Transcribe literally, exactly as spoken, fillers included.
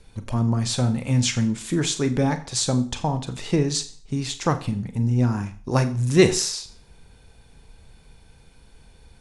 Upon my son answering fiercely back to some taunt of his, he struck him in the eye, like this.